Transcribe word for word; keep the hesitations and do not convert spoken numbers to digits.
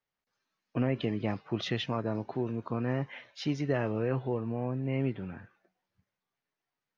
اونایی که میگن پول چشم آدمو کور میکنه چیزی درباره هورمون نمیدونن.